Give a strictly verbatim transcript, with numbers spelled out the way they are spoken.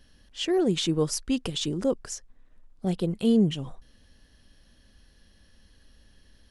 Surely she will speak as she looks, like an angel.